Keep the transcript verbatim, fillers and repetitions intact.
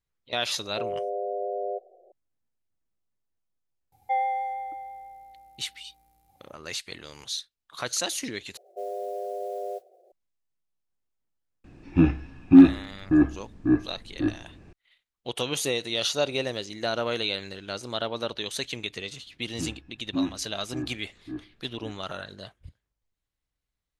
Yaşlılar mı? Hiçbir Vallahi hiç belli olmaz. Kaç saat sürüyor ki? Ee, uzak, uzak ya. Otobüsle yaşlılar gelemez. İlla arabayla gelmeleri lazım. Arabalar da yoksa kim getirecek? Birinizin gidip, gidip alması lazım gibi bir durum var herhalde.